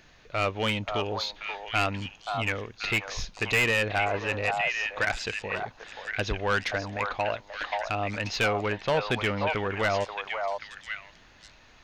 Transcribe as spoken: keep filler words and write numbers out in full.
uh, Voyant tools, um, you know, takes the data it has and it graphs it for you, as a word trend they call it. Um, and so what it's also doing with the word whale